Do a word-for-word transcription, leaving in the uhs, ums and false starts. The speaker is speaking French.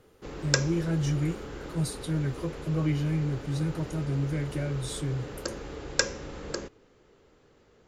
Les Wiradjuri constituent le groupe aborigène le plus important de Nouvelle-Galles du Sud.